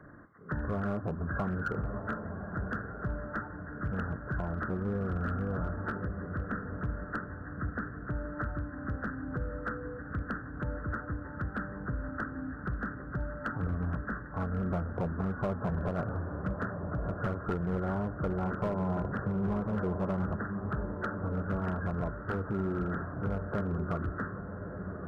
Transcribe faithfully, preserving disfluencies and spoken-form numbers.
เพราะว่าผมเป็นฟอนต์เฉยนะครับของเพลเยอร์เรื่อยอันนี้แบ่งผมไม่ค่อยตรงเท่าไหร่ถ้าใครฝืนนี้แล้วเป็นแล้วก็ไม่ต้องดูก็ได้นะครับแล้วก็สำหรับผู้ที่เลือกเต้นก่อน